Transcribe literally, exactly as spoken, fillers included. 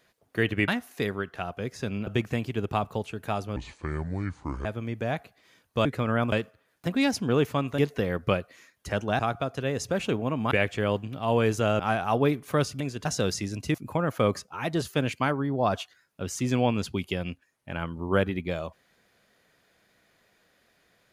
Great to be my favorite topics, and a big thank you to the Pop Culture Cosmos family for having me back. But coming around, but I think we got some really fun things to get there. But Ted Lasso talk about today, especially one of my back, Gerald. Always, uh, I, I'll wait for us to get into Lasso season two. Corner folks, I just finished my rewatch of season one this weekend, and I'm ready to go.